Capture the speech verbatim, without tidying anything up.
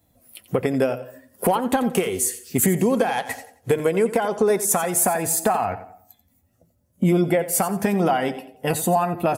But in the quantum case, if you do that, then when you calculate psi psi star, you'll get something like S one plus